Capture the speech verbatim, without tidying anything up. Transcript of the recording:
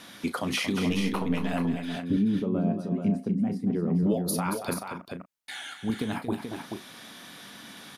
you're consuming incoming and, and news alerts and instant messenger and WhatsApp and, and we can we can we